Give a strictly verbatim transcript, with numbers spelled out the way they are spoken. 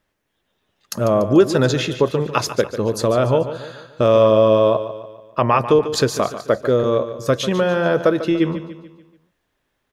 Vůbec se neřeší sportovní aspekt toho celého a má to přesah. Tak začněme tady tím,